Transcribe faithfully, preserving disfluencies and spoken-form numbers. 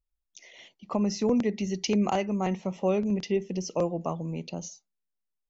Die Kommission wird diese Themen allgemein verfolgen, mit Hilfe des Eurobarometers.